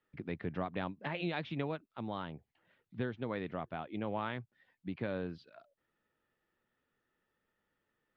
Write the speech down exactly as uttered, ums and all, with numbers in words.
they could drop down. I, actually, you know what? I'm lying. There's no way they drop out. You know why? Because